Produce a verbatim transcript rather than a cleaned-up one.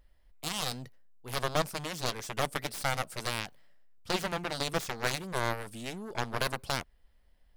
And we have a monthly newsletter, so don't forget to sign up for that. Please remember to leave us a rating or a review on whatever platform.